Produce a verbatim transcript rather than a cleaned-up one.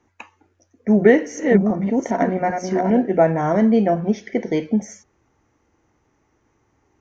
Doubles in Computeranimationen übernahmen die noch nicht gedrehten Szenen.